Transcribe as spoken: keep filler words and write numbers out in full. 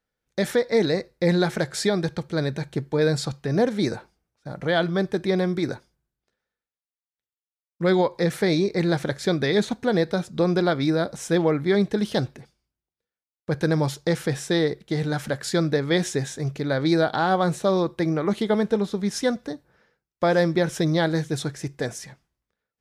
F L es la fracción de estos planetas que pueden sostener vida. O sea, realmente tienen vida. Luego, F I es la fracción de esos planetas donde la vida se volvió inteligente. Pues tenemos F C, que es la fracción de veces en que la vida ha avanzado tecnológicamente lo suficiente para enviar señales de su existencia.